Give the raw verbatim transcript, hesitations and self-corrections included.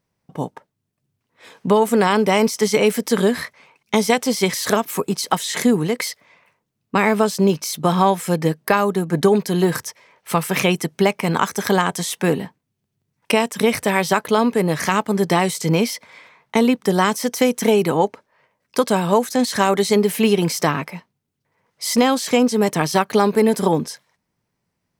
op. Bovenaan deinsde ze even terug en zette zich schrap voor iets afschuwelijks, maar er was niets behalve de koude, bedompte lucht van vergeten plekken en achtergelaten spullen. Cat richtte haar zaklamp in een gapende duisternis en liep de laatste twee treden op, tot haar hoofd en schouders in de vliering staken. Snel scheen ze met haar zaklamp in het rond.